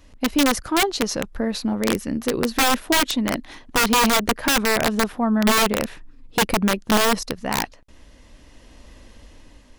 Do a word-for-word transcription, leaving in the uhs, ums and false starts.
If he was conscious of personal reasons, it was very fortunate that he had the cover of the former motive. He could make the most of that.